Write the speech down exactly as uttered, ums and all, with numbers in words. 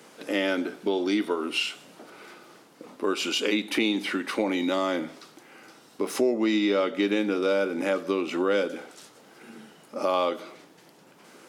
and believers, verses eighteen through twenty-nine. Before we uh, get into that and have those read, uh,